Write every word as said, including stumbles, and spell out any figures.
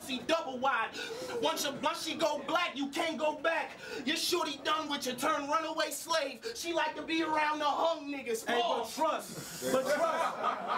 double wide. Once, you, once she go black, you can't go back. Your shorty done with you, turn runaway slave. She like to be around the hung niggas. Hey, but trust, but trust.